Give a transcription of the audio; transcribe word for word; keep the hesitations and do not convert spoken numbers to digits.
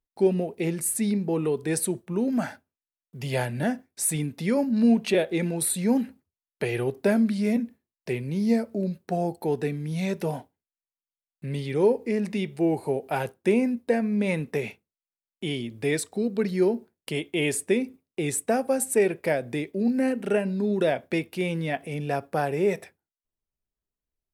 como el símbolo de su pluma. Diana sintió mucha emoción, pero también tenía un poco de miedo. Miró el dibujo atentamente y descubrió que éste estaba cerca de una ranura pequeña en la pared.